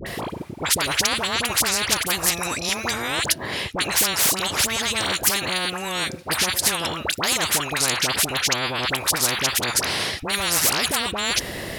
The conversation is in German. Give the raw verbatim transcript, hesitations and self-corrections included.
Was man so beobachtet hat, wenn sie nur ihm gehört, dann ist es noch schwieriger, als wenn er nur Geschäftsführer und einer von Gesellschaften der Steuerberatung Gesellschaft ist. Nehmen wir das Alter dabei,